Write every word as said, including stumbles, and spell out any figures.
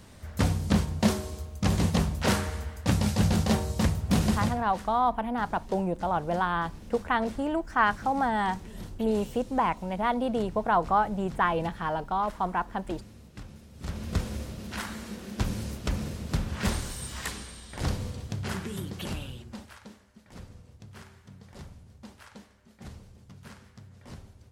ทางเราก็พัฒนาปรับปรุงอยู่ตลอดเวลาทุกครั้งที่ลูกค้าเข้ามามีฟีดแบ็กในด้านที่ดีพวกเราก็ดีใจนะคะแล้วก็พร้อมรับคำติ